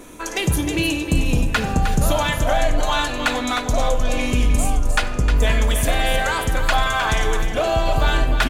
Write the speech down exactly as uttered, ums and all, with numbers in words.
To me, so I burn one with my police. Then we say Rastafari with love and